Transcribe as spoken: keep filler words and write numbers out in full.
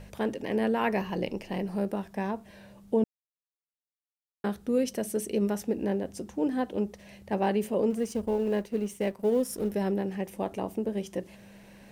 Brand in einer Lagerhalle in Kleinheubach gab. Und durch, dass das eben was miteinander zu tun hat. Und da war die Verunsicherung natürlich sehr groß und wir haben dann halt fortlaufend berichtet.